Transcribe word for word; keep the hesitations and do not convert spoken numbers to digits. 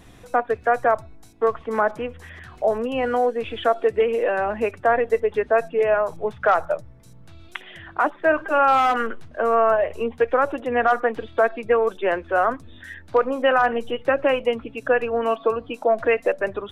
Afectate aproximativ o mie nouăzeci și șapte de hectare de vegetație uscată. Astfel că uh, Inspectoratul General pentru Situații de Urgență, pornind de la necesitatea identificării unor soluții concrete pentru